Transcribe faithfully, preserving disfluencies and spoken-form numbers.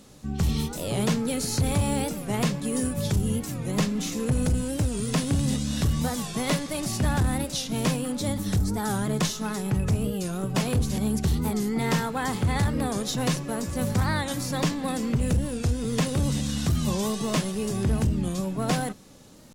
And you said that you keep them true, but then things started changing, started trying to rearrange things, and now I have no choice but to find someone new. Oh boy, you don't know what